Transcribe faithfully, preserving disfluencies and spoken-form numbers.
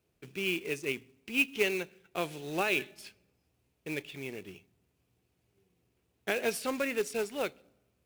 to be as a beacon of light in the community. As somebody that says, look,